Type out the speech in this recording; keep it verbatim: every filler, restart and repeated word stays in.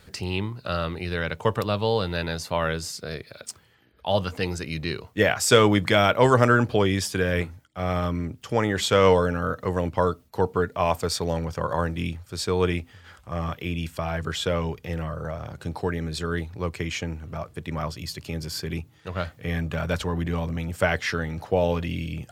team, um, either at a corporate level and then as far as uh, all the things that you do? Yeah, so we've got over one hundred employees today. Um, twenty or so are in our Overland Park corporate office along with our R and D facility. Uh, eighty-five or so in our uh, Concordia, Missouri location, about fifty miles east of Kansas City. Okay. And uh, that's where we do all the manufacturing, quality,